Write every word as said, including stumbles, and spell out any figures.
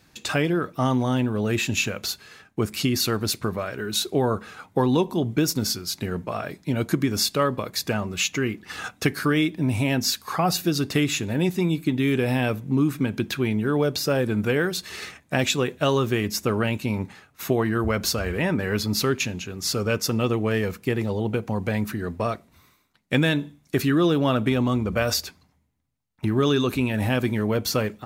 tighter online relationships with key service providers or or local businesses nearby. You know, it could be the Starbucks down the street, to create enhanced cross-visitation. Anything you can do to have movement between your website and theirs actually elevates the ranking for your website and theirs in search engines. So that's another way of getting a little bit more bang for your buck. And then if you really want to be among the best, you're really looking at having your website